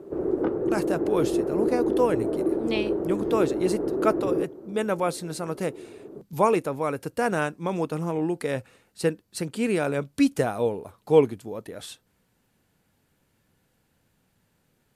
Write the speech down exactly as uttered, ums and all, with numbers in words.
lähteä pois siitä, lukea joku toinen kirja. Niin. Jonkun toisen. Ja sitten katso, että mennä vaan sinne sanoa, että hei, valita vaan, että tänään mä muuten haluan lukea, sen, sen kirjailijan pitää olla kolmekymmentävuotias.